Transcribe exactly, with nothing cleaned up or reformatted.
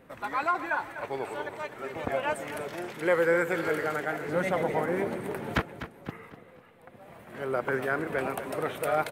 Τα καλώδια! Από εδώ, βλέπετε, δεν θέλει τελικά να κάνει δηλώσεις, αποχωρεί. Έλα παιδιά, μην μπαίνετε μπροστά.